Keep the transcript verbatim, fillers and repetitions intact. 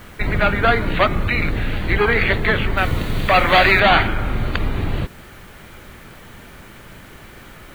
Criminalidad infantil, y le dije que es una barbaridad.